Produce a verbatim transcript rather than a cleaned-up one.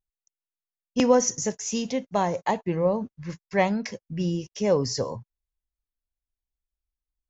He was succeeded by Admiral Frank B. Kelso.